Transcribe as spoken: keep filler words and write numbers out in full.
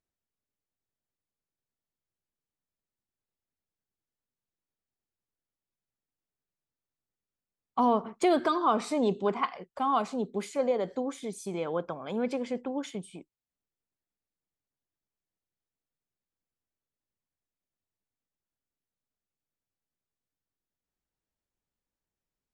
哦，这个刚好是你不太，刚好是你不涉猎的都市系列，我懂了，因为这个是都市剧。